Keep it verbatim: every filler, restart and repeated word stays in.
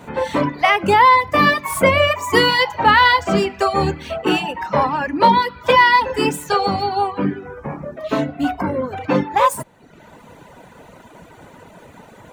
Legeltet szép zöld pázsitot, égharmadját iszom. Mikor lesz